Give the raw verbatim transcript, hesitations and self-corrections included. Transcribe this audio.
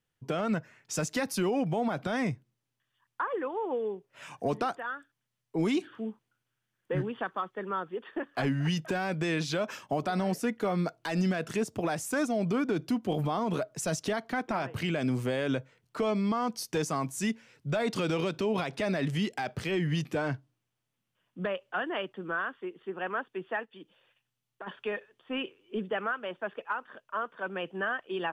automne. Saskia Thuot, bon matin. Allô? Autant... Oui? Fou. Ben oui, ça passe tellement vite. À huit ans déjà. On t'a annoncé comme animatrice pour la saison deux de Tout pour vendre. Saskia, quand t'as ouais. appris la nouvelle, comment tu t'es sentie d'être de retour à Canal Vie après huit ans? Ben honnêtement, c'est, c'est vraiment spécial. Puis parce que, tu sais, évidemment, ben c'est parce que entre, entre maintenant et la